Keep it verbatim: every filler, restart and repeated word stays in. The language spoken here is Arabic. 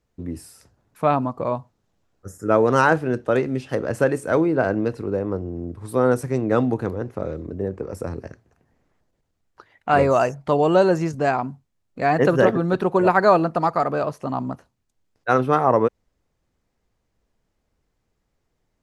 بيس. فاهمك اه. بس لو انا عارف ان الطريق مش هيبقى سلس قوي، لا المترو دايما، خصوصا انا ساكن جنبه كمان، فالدنيا بتبقى سهله يعني. ايوه بس ايوه، طب والله لذيذ ده يا عم. يعني انت انت بتروح تقريبا، بالمترو كل حاجه ولا انت معاك عربيه اصلا عامه؟ انا مش معايا عربيه.